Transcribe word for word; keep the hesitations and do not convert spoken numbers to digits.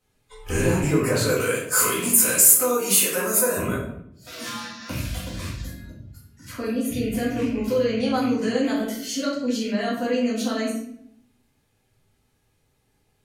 Radio Karzery, Chojnice sto i siedem F M. W Chojnickim Centrum Kultury nie ma nudy, nawet w środku zimy, o feryjnym szaleństwie.